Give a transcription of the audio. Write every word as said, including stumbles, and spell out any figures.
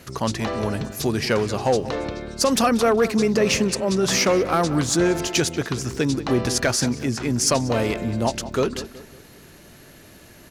content warning for the show as a whole. Sometimes our recommendations on this show are reserved just because the thing that we're discussing is in some way not good.